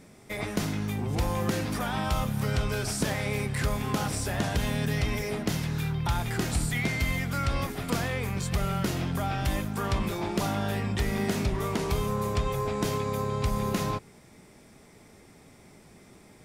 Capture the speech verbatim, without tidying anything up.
Worried proud for the sake of my sanity. I could see the flames burn bright from the winding road.